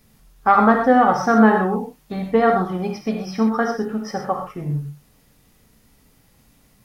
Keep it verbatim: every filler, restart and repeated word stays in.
Armateur à Saint-Malo, il perd dans une expédition presque toute sa fortune.